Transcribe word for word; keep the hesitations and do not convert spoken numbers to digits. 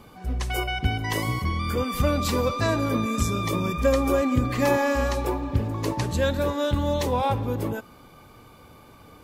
Confront your enemies, avoid them when you can. A gentleman will walk with no